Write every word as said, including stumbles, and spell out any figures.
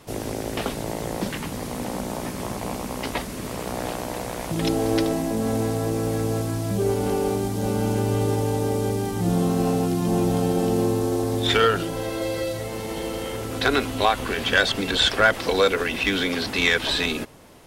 Sir, Lieutenant Lockridge asked me to scrap the letter refusing his D F C.